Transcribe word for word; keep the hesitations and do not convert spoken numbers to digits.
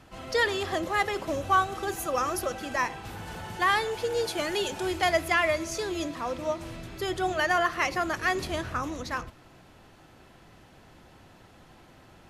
这里很快被恐慌和死亡所替代。莱恩拼尽全力，终于带着家人幸运逃脱，最终来到了海上的安全航母上。